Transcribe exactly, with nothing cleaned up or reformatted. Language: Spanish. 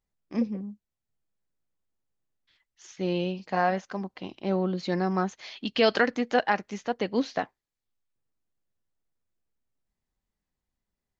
Ujú. Sí, cada vez como que evoluciona más. ¿Y qué otro artista, artista te gusta?